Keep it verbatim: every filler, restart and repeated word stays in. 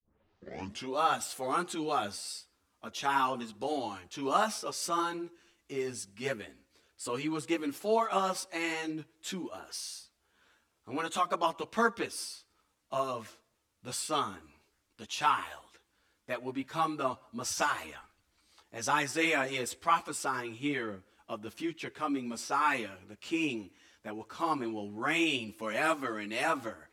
Unto us, for unto us a child is born. To us a son is given. So he was given for us and to us. I want to talk about the purpose of the son, the child that will become the Messiah. As Isaiah is prophesying here of the future coming Messiah, the king that will come and will reign forever and ever.